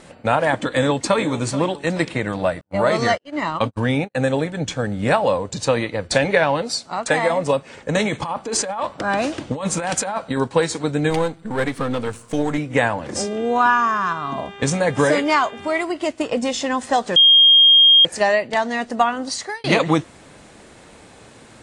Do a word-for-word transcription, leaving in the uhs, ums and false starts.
not after, and it'll tell you with this little indicator light it right will here, let you know. A green, and then it'll even turn yellow to tell you you have ten gallons, okay. ten gallons left, and then you pop this out. Right. Once that's out, you replace it with the new one. You're ready for another forty gallons. Wow. Isn't that great? So now, where do we get the additional filters? It's got it down there at the bottom of the screen. Yeah, with